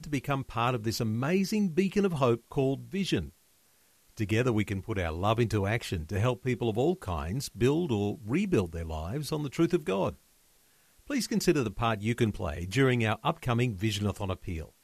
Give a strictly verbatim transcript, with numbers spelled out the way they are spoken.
to become part of this amazing beacon of hope called Vision. Together we can put our love into action to help people of all kinds build or rebuild their lives on the truth of God. Please consider the part you can play during our upcoming Vision-a-thon appeal.